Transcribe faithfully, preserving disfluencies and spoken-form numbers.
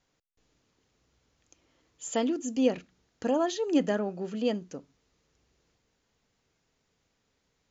салют сбер проложи мне дорогу в ленту